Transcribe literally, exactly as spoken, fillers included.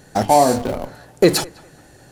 It's hard though. It's